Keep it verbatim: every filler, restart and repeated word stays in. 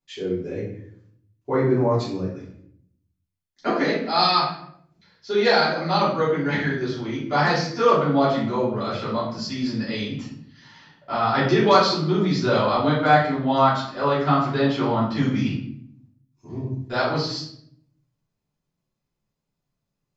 show today. What have you been watching lately? Okay. Uh, so yeah, I'm not a broken record this week, but I still have been watching Gold Rush. I'm up to season eight. Uh, I did watch some movies though. I went back and watched L A Confidential on Tubi. Mm. That was